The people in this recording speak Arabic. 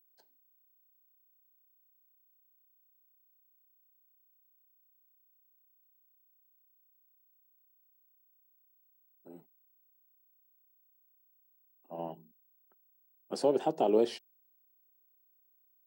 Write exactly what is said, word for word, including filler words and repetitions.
إمم. آه. بس هو بيتحط على الوش.